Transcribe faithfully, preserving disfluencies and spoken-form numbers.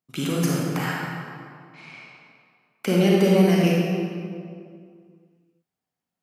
비로소었다. 대면대면하게